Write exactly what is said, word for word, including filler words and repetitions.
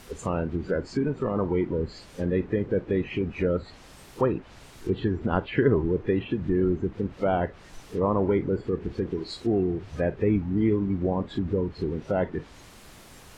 times is that students are on a wait list and they think that they should just wait, which is not true. What they should do is, if in fact they're on a wait list for a particular school that they really want to go to. In fact, if